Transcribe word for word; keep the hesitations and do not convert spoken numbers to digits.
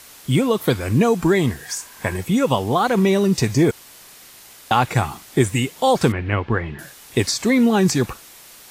You look for the no-brainers, and if you have a lot of mailing to do, dot com is the ultimate no-brainer. It streamlines your